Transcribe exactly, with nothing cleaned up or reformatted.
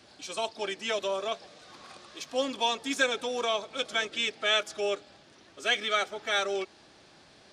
és az akkori diadalra, és pontban tizenöt óra ötvenkét perckor az Egri vár fokáról